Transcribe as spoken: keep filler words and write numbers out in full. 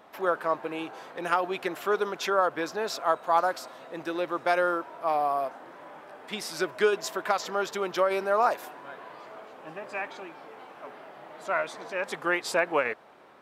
software company and how we can further mature our business, our products, and deliver better uh, pieces of goods for customers to enjoy in their life. Right. And that's actually, oh, sorry, I was going to say, that's a great segue.